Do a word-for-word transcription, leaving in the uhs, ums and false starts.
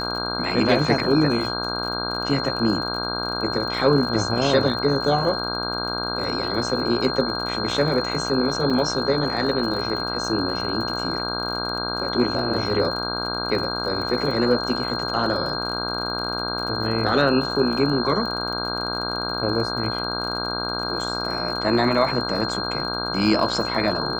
ما هي انت دي انت الفكرة. هتقول لي ماشي فيها تخمين. انت بتحاول بس بالشبه اها كده تعرف. آه، يعني مثلا ايه، انت بت- بالشبه بتحس ان مثلا مصر دايما اقل من نيجيريا، تحس ان النيجيريين كتير فتقول لا اه نيجيريا اكتر كده. فاهم الفكره؟ هنا بقى بتيجي حته اعلى واقل. تمام تعالى ندخل الجيم ونجرب. خلاص ماشي بص، آه، تعالى نعمل واحده بتعداد سكان. دي ابسط حاجه لو